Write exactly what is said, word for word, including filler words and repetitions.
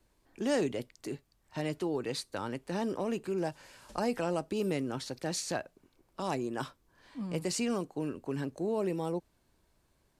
löydetty hänet uudestaan. Että hän oli kyllä aika lailla pimennossa tässä aina. Mm. Että silloin kun, kun hän kuoli, mä